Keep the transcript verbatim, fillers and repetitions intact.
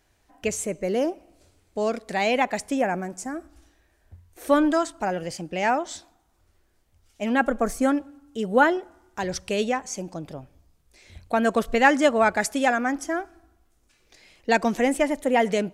que se pelee por traer a Castilla-La Mancha fondos para los desempleados en una proporción igual a los que ella se encontró. Cuando Cospedal llegó a Castilla-La Mancha, la Conferencia Sectorial de